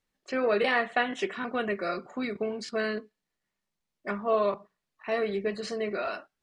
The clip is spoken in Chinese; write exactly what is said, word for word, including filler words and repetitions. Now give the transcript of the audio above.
就是我恋爱番只看过那个《枯雨宫村》，然后还有一个就是那个